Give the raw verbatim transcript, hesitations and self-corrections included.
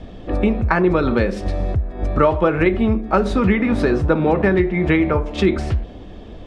In animal waste, proper raking also reduces the mortality rate of chicks.